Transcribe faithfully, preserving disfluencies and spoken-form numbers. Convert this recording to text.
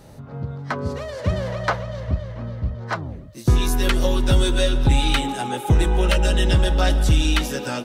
The cheese them out and we well clean. I'm a fully pulled down in my bad cheese.